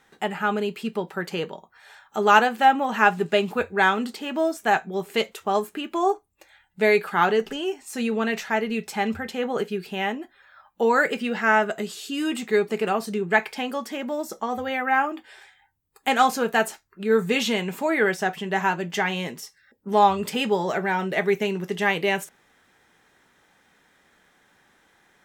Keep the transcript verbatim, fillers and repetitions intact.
and how many people per table. A lot of them will have the banquet round tables that will fit twelve people very crowdedly. So you want to try to do ten per table if you can. Or if you have a huge group, they could also do rectangle tables all the way around. And also if that's your vision for your reception, to have a giant long table around everything with a giant dance.